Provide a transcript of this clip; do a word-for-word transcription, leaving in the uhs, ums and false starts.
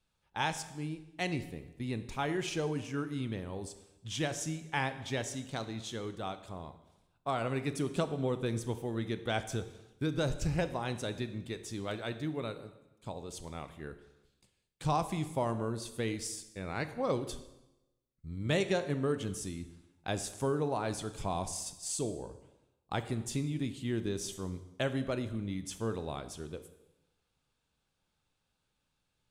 Ask me anything. The entire show is your emails, jesse at jesse kelly show dot com. All right, I'm going to get to a couple more things before we get back to the, the to headlines I didn't get to. I, I do want to call this one out here. Coffee farmers face, and I quote, mega emergency as fertilizer costs soar. I continue to hear this from everybody who needs fertilizer, that